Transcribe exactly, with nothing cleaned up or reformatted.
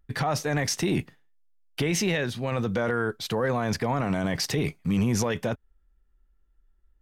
it cost N X T. Gacy has one of the better storylines going on N X T. I mean, he's like that.